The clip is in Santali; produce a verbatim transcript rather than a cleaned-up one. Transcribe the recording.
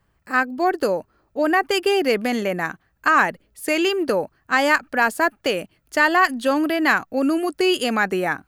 ᱟᱠᱵᱚᱨ ᱫᱚ ᱚᱱᱟ ᱛᱮᱜᱮᱭ ᱨᱮᱵᱮᱱ ᱞᱮᱱᱟ ᱟᱨ ᱥᱮᱞᱤᱢ ᱫᱚ ᱟᱭᱟᱜ ᱯᱨᱟᱥᱟᱫᱽ ᱛᱮ ᱪᱟᱞᱟᱜ ᱡᱚᱝ ᱨᱮᱱᱟᱜ ᱚᱱᱩᱢᱚᱛᱤᱭ ᱮᱢᱟ ᱫᱮᱭᱟ ᱾